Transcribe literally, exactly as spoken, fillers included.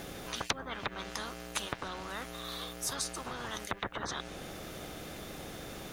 tipo de argumento que Bauer sostuvo durante muchos años.